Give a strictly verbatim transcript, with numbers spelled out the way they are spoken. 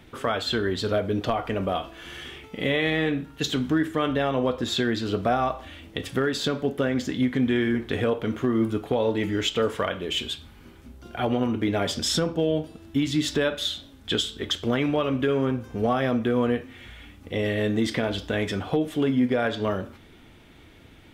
Fry series that I've been talking about. And just a brief rundown of what this series is about. It's very simple things that you can do to help improve the quality of your stir-fry dishes. I want them to be nice and simple, easy steps, just explain what I'm doing, why I'm doing it, and these kinds of things, and hopefully you guys learn.